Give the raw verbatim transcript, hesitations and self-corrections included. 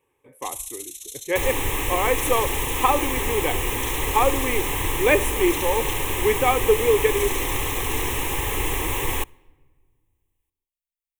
and fast really. Okay? Alright, so how do we do that? How do we bless people without the wheel getting